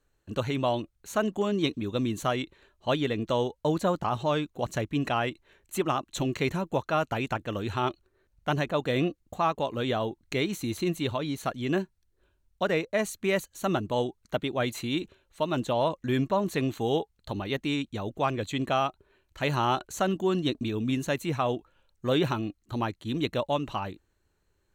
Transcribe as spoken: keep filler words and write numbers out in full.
都希望新冠疫苗嘅面世可以令到澳洲打開國際邊界，接納從其他國家抵達嘅旅客。但係究竟跨國旅遊幾時先至可以實現呢？我哋 S B S 新聞部特別為此訪問咗聯邦政府同埋一啲有關嘅專家，睇下新冠疫苗面世之後旅行同埋檢疫嘅安排。